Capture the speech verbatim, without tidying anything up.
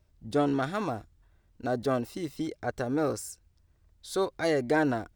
John Mahama na John Fifi Atta Mills so ayɛ Ghana